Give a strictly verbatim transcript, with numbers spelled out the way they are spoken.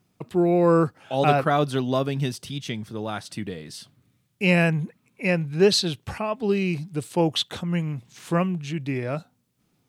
uproar. All the uh, crowds are loving his teaching for the last two days. And and this is probably the folks coming from Judea